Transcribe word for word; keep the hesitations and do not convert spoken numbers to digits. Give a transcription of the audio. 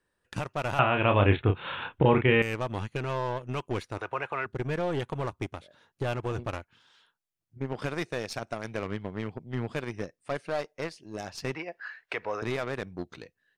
para grabar esto, porque vamos, es que no, no cuesta, te pones con el primero y es como las pipas, ya no puedes parar. Mi mujer dice exactamente lo mismo, mi, mi mujer dice, Firefly es la serie que podría ver en bucle,